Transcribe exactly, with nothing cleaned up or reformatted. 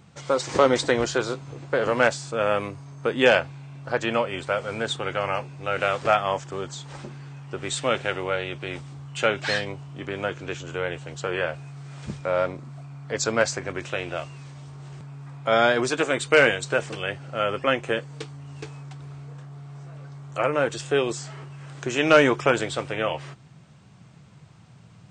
That's the foam extinguisher's a bit of a mess, um, but yeah, had you not used that, then this would have gone up, no doubt, that afterwards. There'd be smoke everywhere, you'd be choking, you'd be in no condition to do anything, so yeah, um, it's a mess that can be cleaned up. Uh, it was a different experience, definitely. Uh, the blanket, I don't know, it just feels, because you know you're closing something off.